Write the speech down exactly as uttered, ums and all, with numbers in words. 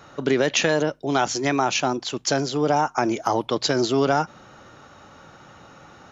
Dobrý večer. U nás nemá šancu cenzúra ani autocenzúra.